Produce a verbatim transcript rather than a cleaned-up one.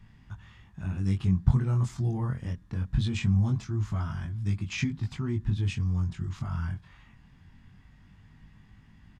Uh, they can put it on the floor at uh, position one through five. They could shoot the three, position one through five.